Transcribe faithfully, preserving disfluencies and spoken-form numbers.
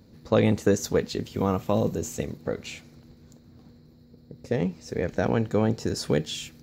plug into the switch if you want to follow this same approach. Okay, so we have that one going to the switch.